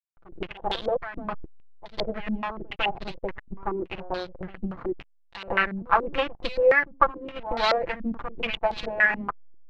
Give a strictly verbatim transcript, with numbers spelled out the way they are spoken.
I'm glad to hear from you all and